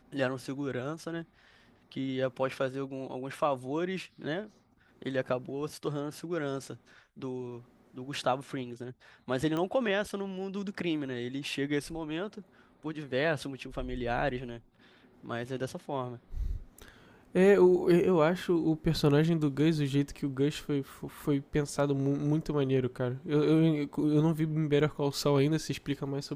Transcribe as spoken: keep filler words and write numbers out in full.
Ele era um segurança, né? Que após fazer algum- alguns favores, né? Ele acabou se tornando segurança do, do Gustavo Frings, né? Mas ele não começa no mundo do crime, né? Ele chega a esse momento por diversos motivos familiares, né? Mas é dessa forma. É, eu, eu acho o personagem do Gus, o jeito que o Gus foi, foi pensado mu- muito maneiro, cara. Eu, eu, eu não vi Better Call Saul ainda, se explica mais